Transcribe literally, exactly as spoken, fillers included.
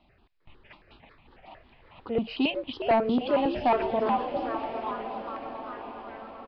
Включи исполнителя Сахара.